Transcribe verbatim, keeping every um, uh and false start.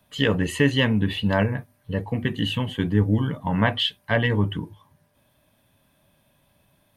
Tir des seizièmes de finale, la compétition se déroule en matchs aller-retour.